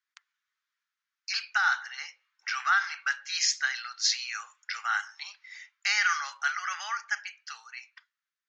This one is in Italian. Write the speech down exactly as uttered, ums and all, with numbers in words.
Il padre, Giovanni Battista, e lo zio, Giovanni, erano a loro volta pittori.